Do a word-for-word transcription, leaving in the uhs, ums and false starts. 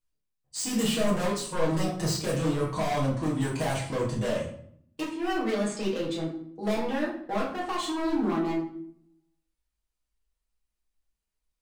See the show notes for a link to schedule your call and improve your cash flow today. If you're a real estate agent, lender, or professional in Norman,